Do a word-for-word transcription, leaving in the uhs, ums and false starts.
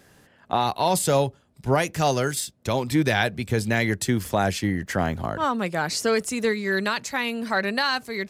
Uh, also, bright colors, don't do that because now you're too flashy, you're trying hard. Oh my gosh. So it's either you're not trying hard enough or you're